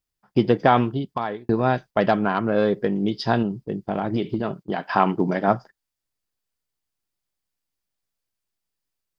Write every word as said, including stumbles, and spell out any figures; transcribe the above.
กิจกรรมที่ไปก็คือว่าไปดำน้ำเลยเป็นมิชชั่นเป็นภารกิจที่ต้องอยากทำถูกไหมครับ